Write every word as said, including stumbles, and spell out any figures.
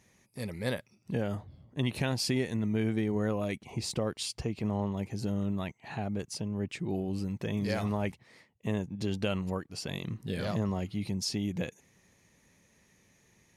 in a minute. Yeah. And you kind of see it in the movie where, like, he starts taking on, like, his own, like, habits and rituals and things. Yeah. And, like, and it just doesn't work the same. Yeah. And, like, you can see that